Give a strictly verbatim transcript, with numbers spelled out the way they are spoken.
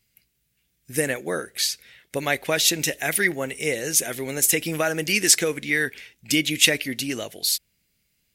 then it works. But my question to everyone is, everyone that's taking vitamin D this COVID year, did you check your D levels?